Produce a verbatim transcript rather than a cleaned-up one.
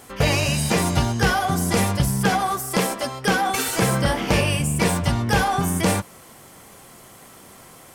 Hey sister, go, sister, soul, sister, go, sister, hey sister, go, sister.